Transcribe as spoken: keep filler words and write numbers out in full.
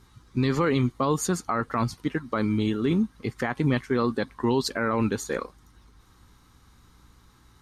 Never impulses are transmitted by myelin, a fatty material that grows around a cell.